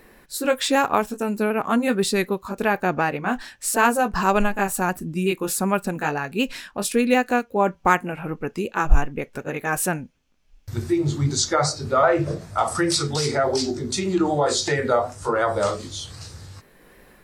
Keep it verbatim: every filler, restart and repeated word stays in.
सुरक्षा, अर्थतन्त्र र अन्य विषयको खतराका बारेमा साझा भावनाका साथ दिएको समर्थनका लागि अस्ट्रेलियाका क्वाड पार्टनरहरूप्रति आभार व्यक्त गरेका छन्। The things we discussed today are principally how we will continue to always stand up for our values.